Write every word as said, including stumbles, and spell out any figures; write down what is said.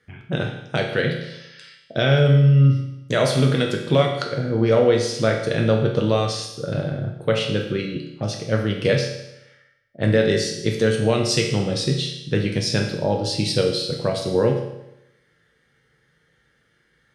Ah, great. Um, yeah, also looking at the clock, uh, we always like to end up with the last uh, question that we ask every guest. And that is, if there's one signal message that you can send to all the C I S Os across the world,